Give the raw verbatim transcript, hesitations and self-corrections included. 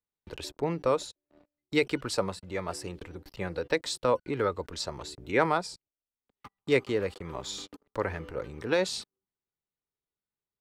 tres puntos. Y aquí pulsamos idiomas e introducción de texto y luego pulsamos idiomas. Y aquí elegimos, por ejemplo, inglés.